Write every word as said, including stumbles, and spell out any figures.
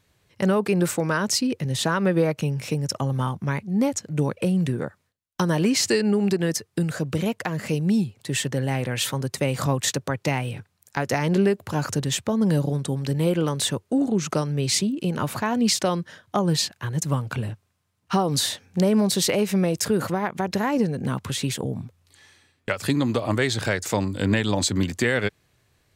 En ook in de formatie en de samenwerking ging het allemaal maar net door één deur. Analisten noemden het een gebrek aan chemie tussen de leiders van de twee grootste partijen. Uiteindelijk brachten de spanningen rondom de Nederlandse Uruzgan-missie in Afghanistan alles aan het wankelen. Hans, neem ons eens even mee terug. Waar, waar draaide het nou precies om? Ja, het ging om de aanwezigheid van Nederlandse militairen